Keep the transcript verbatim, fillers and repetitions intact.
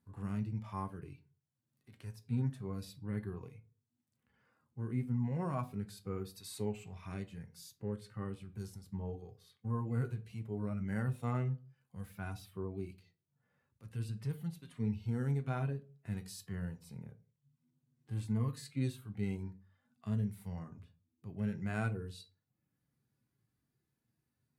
or grinding poverty. It gets beamed to us regularly. We're even more often exposed to social hijinks, sports cars, or business moguls. We're aware that people run a marathon or fast for a week. But there's a difference between hearing about it and experiencing it. There's no excuse for being uninformed, but when it matters,